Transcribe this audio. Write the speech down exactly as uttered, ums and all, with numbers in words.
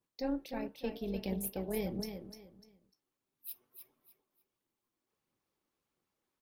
Don't try kicking against the wind.